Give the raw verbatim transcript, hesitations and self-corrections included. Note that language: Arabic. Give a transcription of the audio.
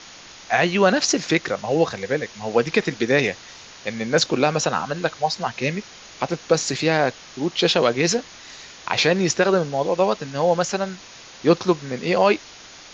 ايوه نفس الفكره، ما هو خلي بالك، ما هو دي كانت البدايه، ان الناس كلها مثلا عامل لك مصنع كامل حاطط بس فيها كروت شاشه واجهزه، عشان يستخدم الموضوع دوت ان هو مثلا يطلب من اي اي